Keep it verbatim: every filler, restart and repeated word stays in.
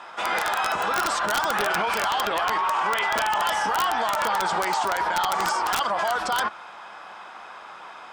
Look at the scrambling there, Jose Aldo. I mean, great balance. Brown locked on his waist right now, and he's having a hard time.